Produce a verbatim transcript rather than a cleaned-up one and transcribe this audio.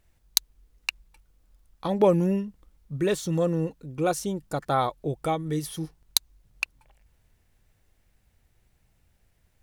An bɔnu blɛsu mɔnu glasi kata oka mesu.